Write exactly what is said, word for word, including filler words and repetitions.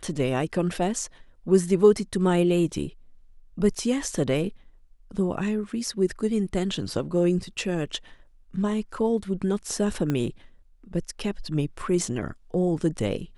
today, I confess, was devoted to my lady, but yesterday, though I arose with good intentions of going to church, my cold would not suffer me, but kept me prisoner all the day.